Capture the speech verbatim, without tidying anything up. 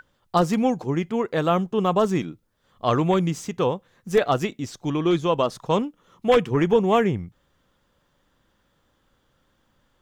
আজি মোৰ ঘড়ীটোৰ এলাৰ্মটো নাবাজিল আৰু মই নিশ্চিত যে আজি স্কুললৈ যোৱা বাছখন মই ধৰিব নোৱাৰিম।